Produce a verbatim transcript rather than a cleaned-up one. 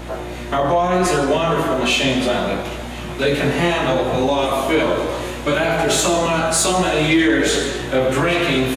Our bodies are wonderful machines, aren't they? They can handle a lot of filth. But after so, much, so many years of drinking,